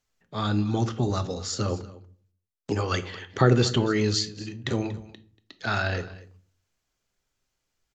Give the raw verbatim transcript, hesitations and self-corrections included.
on multiple levels. So, you know, like part of the story is don't uh,